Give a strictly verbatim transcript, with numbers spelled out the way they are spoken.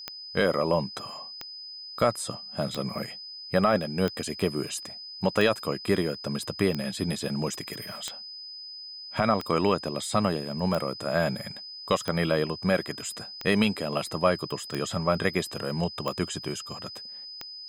Eera Lontoo. Katso, hän sanoi, ja nainen nyökkäsi kevyesti, mutta jatkoi kirjoittamista pieneen siniseen muistikirjaansa. Hän alkoi luetella sanoja ja numeroita ääneen, koska niillä ei ollut merkitystä, ei minkäänlaista vaikutusta, jos hän vain rekisteröi muuttuvat yksityiskohdat,